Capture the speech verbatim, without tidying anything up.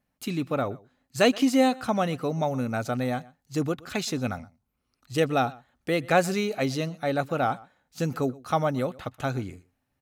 थिलिफोराव जायखिजाया खामानिखौ मावनो नाजानाया जोबोद खायसो गोनां, जेब्ला बे गाज्रि आइजें-आइलाफोरा जोंखौ खामानियाव थाबथाहोयो।